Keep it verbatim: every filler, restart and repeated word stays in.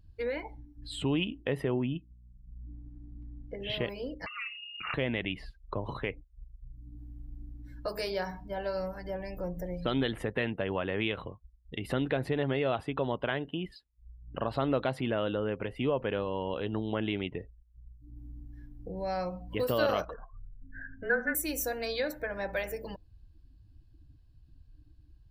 ¿Se ve? Sui, S U I. S U I. Generis, con G. Ok, ya, ya lo, ya lo encontré. Son del setenta igual, es viejo. Y son canciones medio así como tranquis, rozando casi lo, lo depresivo, pero en un buen límite. Wow. Y Justo, es todo rock. No sé si son ellos, pero me parece como